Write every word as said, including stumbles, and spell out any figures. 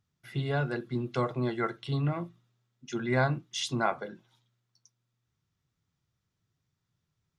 Fotografía del pintor neoyorquino Julian Schnabel.